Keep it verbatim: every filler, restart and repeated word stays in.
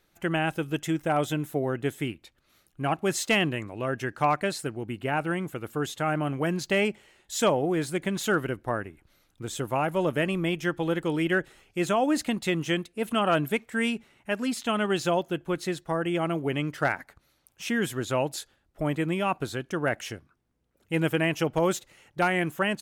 aftermath of the two thousand four defeat. Notwithstanding the larger caucus that will be gathering for the first time on Wednesday, so is the Conservative Party. The survival of any major political leader is always contingent, if not on victory, at least on a result that puts his party on a winning track. Scheer's results point in the opposite direction. In the Financial Post, Dianne Francis